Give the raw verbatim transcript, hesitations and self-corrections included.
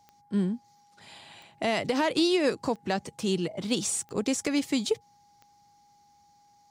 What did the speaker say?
Mm. Det här är ju kopplat till risk och det ska vi fördjupa